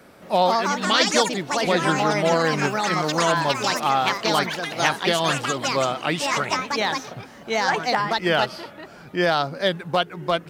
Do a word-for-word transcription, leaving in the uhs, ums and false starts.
Oh, uh, my guilty pleasures are more in the, in the realm of, uh, like half gallons of uh, ice cream. Yes. Yeah. Like that. But, yeah. But, yeah. And but but